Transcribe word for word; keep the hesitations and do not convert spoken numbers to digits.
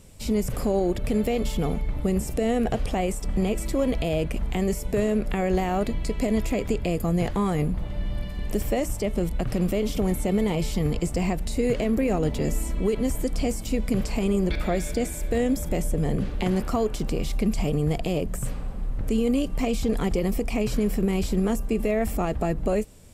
is called conventional, when sperm are placed next to an egg and the sperm are allowed to penetrate the egg on their own. The first step of a conventional insemination is to have two embryologists witness the test tube containing the processed sperm specimen and the culture dish containing the eggs. The unique patient identification information must be verified by both